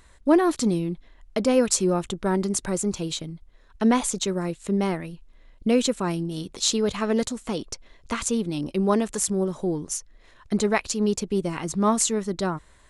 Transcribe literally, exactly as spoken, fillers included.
One afternoon, a day or two after Brandon's presentation, a message arrived from Mary, notifying me that she would have a little fete that evening in one of the smaller halls, and directing me to be there as Master of the Dance.